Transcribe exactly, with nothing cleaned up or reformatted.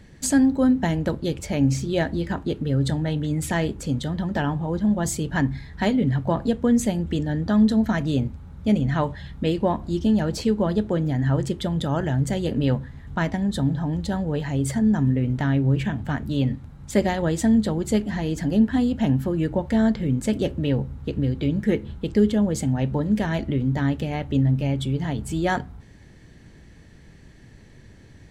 新冠病毒疫情肆虐以及疫苗仲未面世，前總統特朗普通過視頻喺聯合國一般性辯論當中發言。一年後，美國已經有超過一半人口接種咗兩劑疫苗，拜登總統將會喺親臨聯大會場發言。世界衛生組織係曾經批評富裕國家囤積疫苗，疫苗短缺亦都將會成為本屆聯大嘅辯論嘅主題之一。